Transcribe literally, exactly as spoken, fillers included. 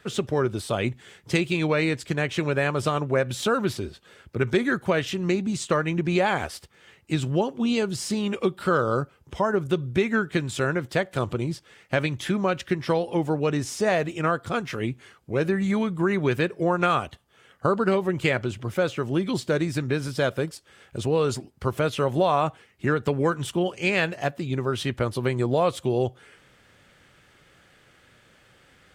supported the site, taking away its connection with Amazon Web Services. But a bigger question may be starting to be asked. Is what we have seen occur part of the bigger concern of tech companies having too much control over what is said in our country, whether you agree with it or not? Herbert Hovenkamp is professor of legal studies and business ethics, as well as professor of law here at the Wharton School and at the University of Pennsylvania Law School.